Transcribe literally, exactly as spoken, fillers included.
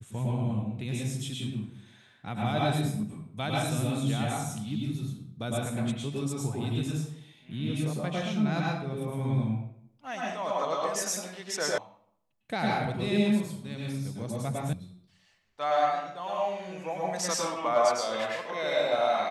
de forma alguma, não tenha sentido. Há vários, vários anos já seguidos, basicamente todas as corridas, e eu sou apaixonado pela Fórmula um. Ah, então, eu tava pensando aqui que você... Cara, podemos, podemos, eu gosto bastante. Tá, então vamos começar pelo básico, acho que é a